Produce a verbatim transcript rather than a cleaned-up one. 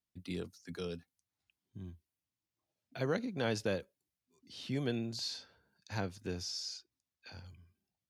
idea of the good. Hmm. I recognize that humans have this um,